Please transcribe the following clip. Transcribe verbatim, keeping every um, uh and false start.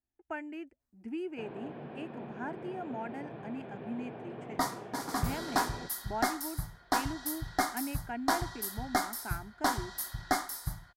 પંડિત દ્વિવેદી એક ભારતીય મોડલ અને અભિનેત્રી છે, જેમણે બોલિવૂડ, તેલુગુ અને કન્નડ ફિલ્મોમાં કામ કર્યું છે.